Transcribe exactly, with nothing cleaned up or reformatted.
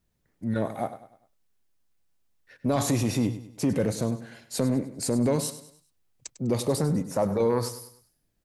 No, ah, no, sí, sí, sí, sí, pero son, son, son dos, dos cosas, di- o sea, dos.